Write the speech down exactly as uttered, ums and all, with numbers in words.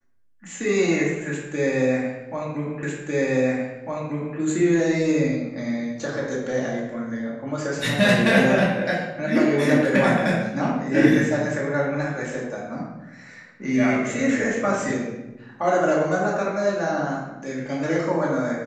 Sí, este, este, o, inclu- este, o inclu- inclusive ahí en, en ChatGPT, ahí ponle cómo se hace una parihuela, una parihuela peruana, ¿no? Y ahí te salen seguro algunas recetas, ¿no? Y Claro, sí, es, es fácil. Ahora, para comer la carne de la, del cangrejo, bueno,